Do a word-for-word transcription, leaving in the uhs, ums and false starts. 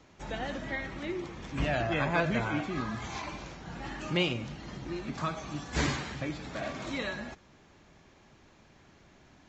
Bed, apparently. Yeah, yeah I had that. Eating? Me. The country's taste bed. Yeah.